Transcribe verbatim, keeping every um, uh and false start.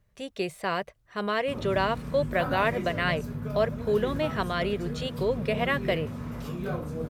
ति के साथ हमारे जुड़ाव को प्रगाढ़ बनाए और फूलों में हमारी रुचि को गहरा करे।